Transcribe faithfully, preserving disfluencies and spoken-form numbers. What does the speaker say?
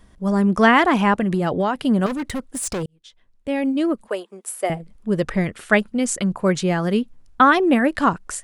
"Well, I'm glad I happened to be out walking and overtook the stage," their new acquaintance said, with apparent frankness and cordiality. "I'm Mary Cox.